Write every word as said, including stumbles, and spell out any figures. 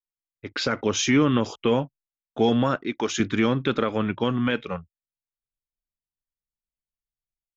εξακόσια οκτώ κόμμα είκοσι τρία τετραγωνικών μέτρων.